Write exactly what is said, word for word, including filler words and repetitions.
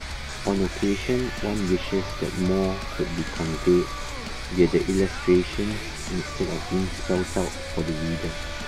On occasion, one wishes that more could be conveyed via the illustrations instead of being spelled out for the reader.